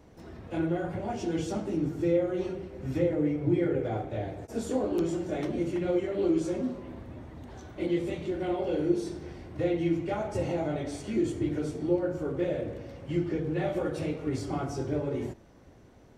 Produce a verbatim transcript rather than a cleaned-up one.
an American election. There's something very, very weird about that. It's a sore loser thing. If you know you're losing and you think you're going to lose, then you've got to have an excuse, because Lord forbid, you could never take responsibility.